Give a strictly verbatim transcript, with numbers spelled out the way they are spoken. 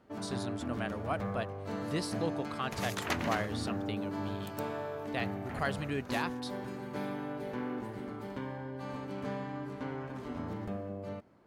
criticisms no matter what, but this local context requires something of me that requires me to adapt.